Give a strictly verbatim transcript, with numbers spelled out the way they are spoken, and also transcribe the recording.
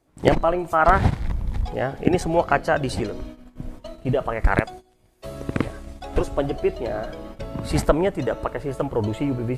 Yang paling parah ya, ini semua kaca disil, tidak pakai karet ya. Terus penjepitnya sistemnya tidak pakai sistem produksi U P V